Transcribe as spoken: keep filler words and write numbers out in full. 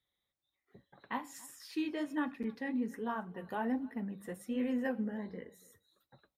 As she does not return his love, the golem commits a series of murders.